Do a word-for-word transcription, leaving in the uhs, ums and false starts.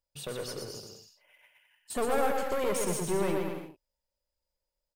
services. So what Artorias is doing